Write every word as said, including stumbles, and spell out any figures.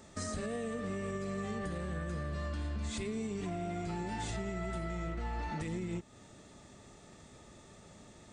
Seninle şirin şirin değil.